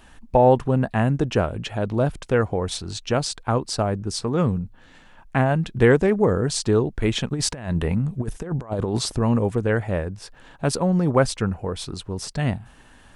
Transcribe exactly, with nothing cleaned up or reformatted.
Baldwin and the judge had left their horses just outside the saloon, and there they were, still patiently standing, with their bridles thrown over their heads, as only Western horses will stand.